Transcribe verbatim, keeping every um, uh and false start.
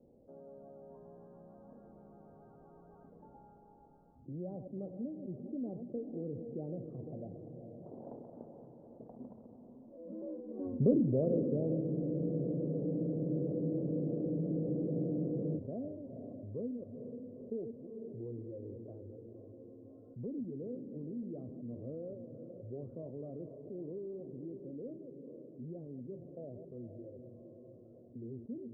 Yasmiqning ikki marta o'rishgani haqida. Bir bor ekan, bir ko'p bo'lgan ekan. Bir yili uning yasmig'i boshoqlari to'liq yetilib, yangi hosil berdi. Lekin